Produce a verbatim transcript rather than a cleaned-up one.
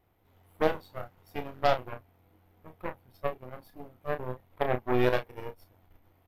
Fuerza, sin embargo, es confesar que no ha sido un error como pudiera creerse.